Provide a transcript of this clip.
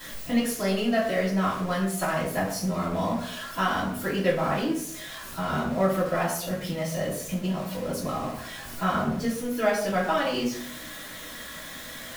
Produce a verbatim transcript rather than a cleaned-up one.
And explaining that there is not one size that's normal um, for either bodies um, or for breasts or penises can be helpful as well. Um, just as the rest of our bodies,